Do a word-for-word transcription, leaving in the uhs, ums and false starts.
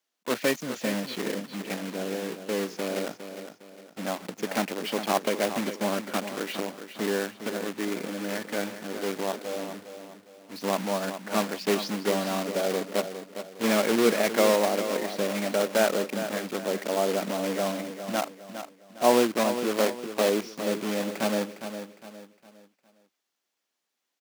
we're facing the same issue in Canada. There, there's a, you know, it's a controversial topic. I think it's more controversial here than it would be in America. There's a lot, um, there's a lot more conversations going on about it. But, you know, it would echo a lot of what you're saying about that, like in terms of like a lot of that money going, not, not always going to the right place, maybe in kind of, kind of,